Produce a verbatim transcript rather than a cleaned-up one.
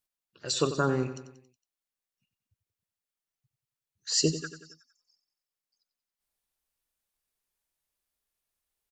assolutamente. Sì.